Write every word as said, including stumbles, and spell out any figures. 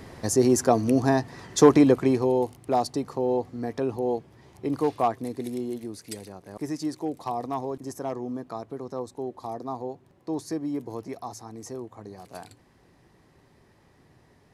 ऐसे ही इसका मुंह है, छोटी लकड़ी हो, प्लास्टिक हो, मेटल हो, इनको काटने के लिए ये यूज़ किया जाता है। किसी चीज़ को उखाड़ना हो, जिस तरह रूम में कारपेट होता है उसको उखाड़ना हो तो उससे भी ये बहुत ही आसानी से उखड़ जाता है।